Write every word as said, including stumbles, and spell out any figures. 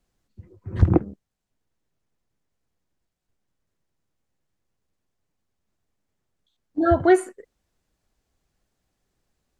No, pues